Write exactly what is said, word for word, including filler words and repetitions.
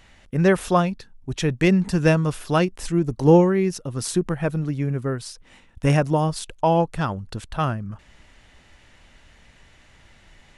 In their flight, which had been to them a flight through the glories of a superheavenly universe, they had lost all count of time.